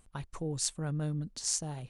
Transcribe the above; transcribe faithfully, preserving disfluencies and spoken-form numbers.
I pause for a moment to say,